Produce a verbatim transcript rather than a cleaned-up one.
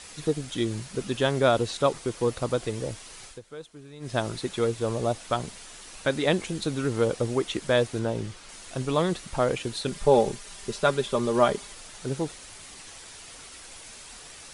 fifth of June that the jangada stopped before Tabatinga, the first Brazilian town situated on the left bank, at the entrance of the river of which it bears the name, and belonging to the parish of Saint Paul, established on the right, a little